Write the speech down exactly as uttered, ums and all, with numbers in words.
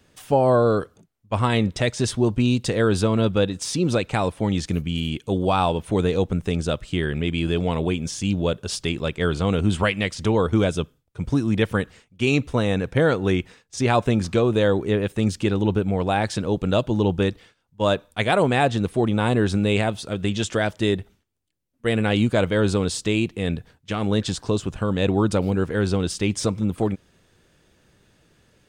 far behind Texas will be to Arizona, but it seems like California is going to be a while before they open things up here, and maybe they want to wait and see what a state like Arizona, who's right next door, who has a completely different game plan, apparently, see how things go there if things get a little bit more lax and opened up a little bit. But I got to imagine the 49ers, and they have they just drafted Brandon Ayuk out of Arizona State, and John Lynch is close with Herm Edwards. I wonder if Arizona State's something the 49ers